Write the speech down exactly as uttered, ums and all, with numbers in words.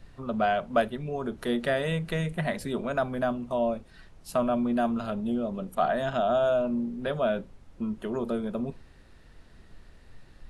là bà bà chỉ mua được cái cái cái cái hạn sử dụng cái năm mươi năm thôi. Sau năm mươi năm là hình như là mình phải hả, nếu mà chủ đầu tư người ta muốn